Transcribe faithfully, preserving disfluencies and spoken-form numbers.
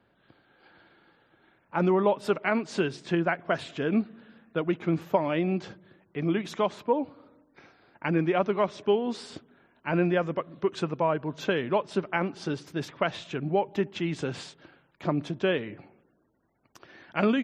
And there are lots of answers to that question that we can find in Luke's Gospel and in the other Gospels and in the other books of the Bible too. Lots of answers to this question. What did Jesus come to do? And Luke